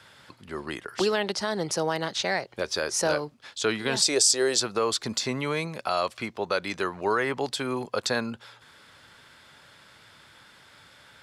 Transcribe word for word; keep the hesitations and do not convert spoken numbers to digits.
your readers. We learned a ton, and so why not share it? That's it. So, that, so you're going to yeah. see a series of those continuing of people that either were able to attend